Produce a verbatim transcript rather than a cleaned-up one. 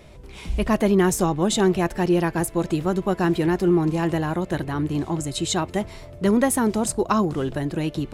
Ekaterina Sobo și-a încheiat cariera ca sportivă după campionatul mondial de la Rotterdam din optzeci și șapte, de unde s-a întors cu aurul pentru echipă.